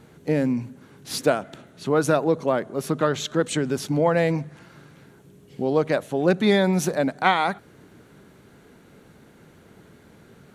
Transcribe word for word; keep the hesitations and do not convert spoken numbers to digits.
in step. So what does that look like? Let's look at our scripture this morning. We'll look at Philippians and Acts.